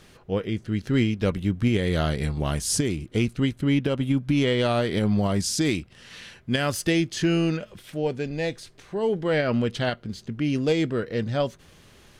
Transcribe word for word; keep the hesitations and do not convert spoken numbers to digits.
or eight three three W B A I N Y C. eight three three W B A I N Y C. Now stay tuned for the next program, which happens to be Labor and Health